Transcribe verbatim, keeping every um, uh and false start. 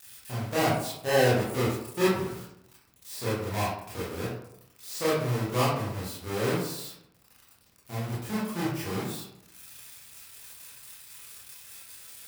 And that's all the fifth figure, said the Mock Turtle, suddenly dropping his voice, and the two creatures